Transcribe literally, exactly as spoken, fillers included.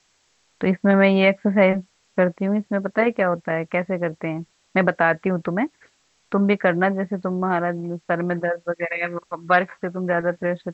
तो इसमें मैं ये एक्सरसाइज करती हूँ। इसमें पता है क्या होता है, कैसे करते हैं, मैं बताती हूँ तुम्हें। तुम भी करना, जैसे तुम्हारा सर में दर्द वगैरह है, वर्क से तुम ज्यादा प्रेशर